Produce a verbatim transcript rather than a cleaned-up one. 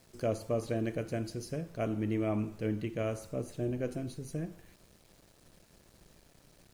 के आसपास रहने का चांसेस है, कल मिनिमम ट्वेंटी के आसपास रहने का चांसेस है।